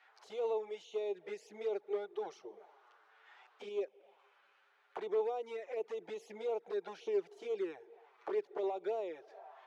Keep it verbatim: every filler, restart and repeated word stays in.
тело вмещает бессмертную душу. И пребывание этой бессмертной души в теле предполагает,